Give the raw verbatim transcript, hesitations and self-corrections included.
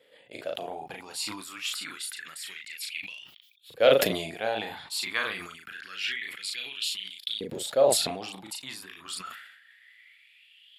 и которого пригласил из учтивости на свой детский бал. В карты не играли, сигары ему не предложили, в разговоры с ним никто не пускался, может быть, издали узнав.